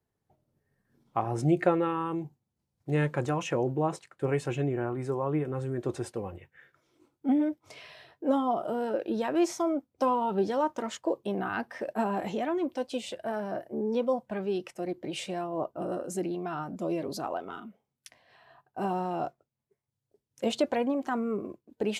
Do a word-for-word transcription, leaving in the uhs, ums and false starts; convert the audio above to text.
A vzniká nám nejaká ďalšia oblasť, ktorej sa ženy realizovali a nazvime to cestovanie. Mm-hmm. No, ja by som to videla trošku inak. Hieronym totiž nebol prvý, ktorý prišiel z Ríma do Jeruzalema. Ešte pred ním tam prišli